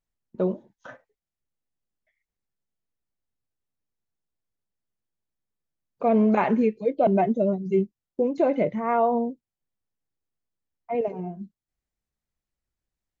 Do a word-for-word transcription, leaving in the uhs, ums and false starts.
Đúng. Còn bạn thì cuối tuần bạn thường làm gì? Cũng chơi thể thao hay là